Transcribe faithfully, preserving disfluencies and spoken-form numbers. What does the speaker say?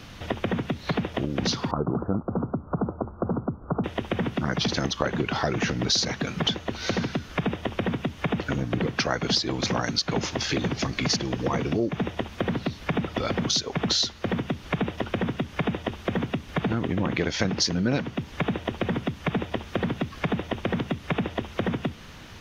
Hydrogen. Actually sounds quite good. Hydrogen the second. And then we've got Tribe of Seals, Lions, Golf and Feeling Funky, Still Wide of All. Purple Silks. Now we might get a fence in a minute.